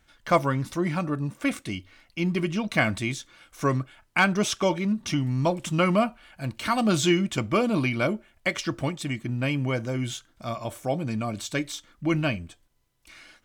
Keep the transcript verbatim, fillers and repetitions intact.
covering three hundred fifty individual counties from Androscoggin to Multnomah and Kalamazoo to Bernalillo. Extra points if you can name where those uh, are from in the United States were named.